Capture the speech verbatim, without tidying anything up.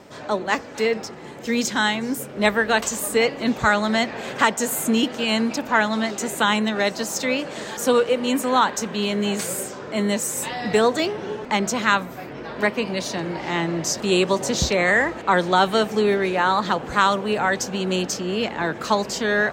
Elected three times, never got to sit in Parliament, had to sneak into Parliament to sign the registry. So it means a lot to be in these in this building and to have recognition and be able to share our love of Louis Riel, how proud we are to be Métis, our culture.